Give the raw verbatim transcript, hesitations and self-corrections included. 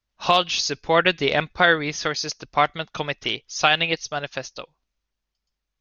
Hodge supported the Empire Resources Department Committee, signing its manifesto.